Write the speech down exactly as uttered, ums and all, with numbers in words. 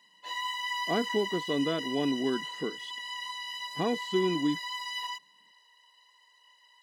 I focus on that one word first. How soon we